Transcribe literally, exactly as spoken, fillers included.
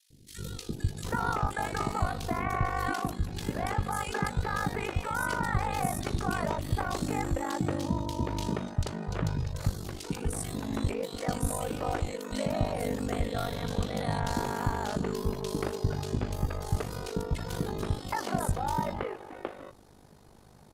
Sombra do motel, leva pra casa e cola esse coração quebrado. Esse amor pode ser melhor remunerado.